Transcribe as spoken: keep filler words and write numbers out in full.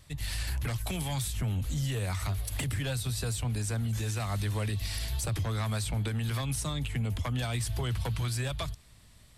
leur convention hier. Et puis l'Association des Amis des Arts a dévoilé sa programmation deux mille vingt-cinq. Une première expo est proposée à partir